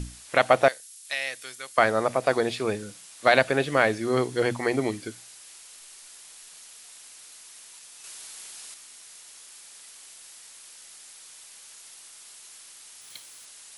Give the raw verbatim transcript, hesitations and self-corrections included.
Pra Pata... É, Torres del Paine, lá na Patagônia chilena. Vale a pena demais, viu? Eu, eu recomendo muito.